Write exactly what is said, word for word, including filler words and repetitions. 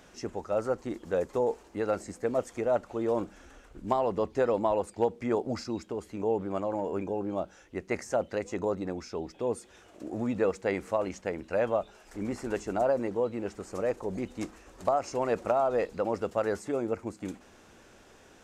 će pokazati da je to jedan sistematski rad koji on malo doterao, malo sklopio, ušao u štos s tim golubima. Normalno, ovim golubima je tek sad treće godine ušao u štos, uvideo šta im fali, šta im treba i mislim da će naredne godine, što sam rekao, biti baš one prave, da možda parira svi ovim vrhunskim